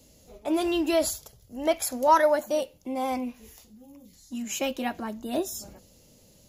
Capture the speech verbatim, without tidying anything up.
And then you just mix water with it, and then you shake it up like this.